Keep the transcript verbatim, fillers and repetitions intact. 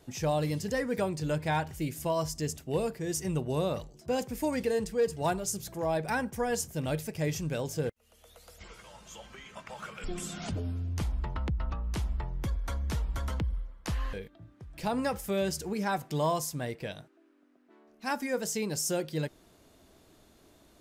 I'm Charlie, and today we're going to look at the fastest workers in the world. But before we get into it, why not subscribe and press the notification bell too. Click on Zombie Apocalypse. Coming up first, we have Glassmaker. Have you ever seen a circular